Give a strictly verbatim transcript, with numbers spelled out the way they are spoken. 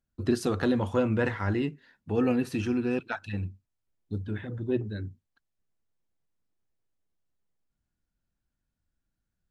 كنت لسه بكلم اخويا امبارح عليه، بقول له انا نفسي جوليو ده يرجع تاني. كنت بحبه جدا.